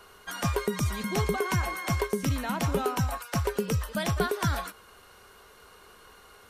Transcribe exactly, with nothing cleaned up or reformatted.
श्रीनाथपुरा उत्पल पहाड़।